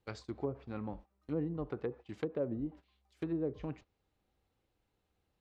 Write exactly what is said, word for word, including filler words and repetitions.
reste quoi finalement? Imagine dans ta tête, tu fais ta vie, tu fais des actions et tu